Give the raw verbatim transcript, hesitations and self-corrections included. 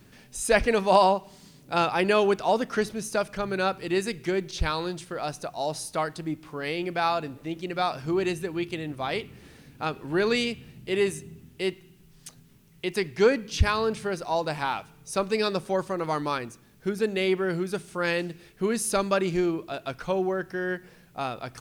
Second of all, uh, I know with all the Christmas stuff coming up, it is a good challenge for us to all start to be praying about and thinking about who it is that we can invite. Um, really, it is it. It's a good challenge for us all to have something on the forefront of our minds. Who's a neighbor? Who's a friend? Who is somebody who, a, a coworker, uh, a